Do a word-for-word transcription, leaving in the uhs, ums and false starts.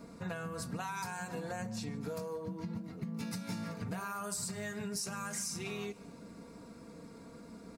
I was blind and let you go. Now since I see